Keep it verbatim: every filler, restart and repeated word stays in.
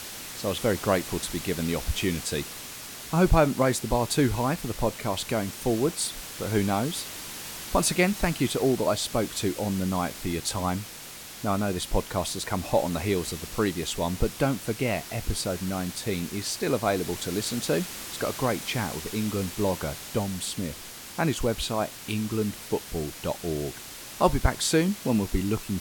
So I was very grateful to be given the opportunity. I hope I haven't raised the bar too high for the podcast going forwards, but who knows. Once again, thank you to all that I spoke to on the night for your time. Now, I know this podcast has come hot on the heels of the previous one, but don't forget, episode nineteen is still available to listen to. It's got a great chat with England blogger Dom Smith and his website england football dot org. I'll be back soon when we'll be looking